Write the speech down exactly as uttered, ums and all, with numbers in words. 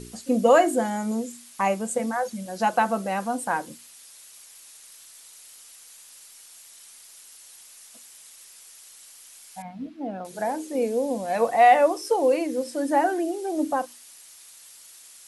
Acho que em dois anos, aí você imagina, já estava bem avançado. É, é o Brasil, é, o- é o SUS, o SUS é lindo no papel.